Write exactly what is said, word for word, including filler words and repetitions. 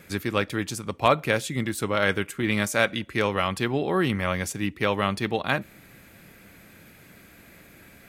If you'd like to reach us at the podcast, you can do so by either tweeting us at E P L Roundtable or emailing us at E P L Roundtable at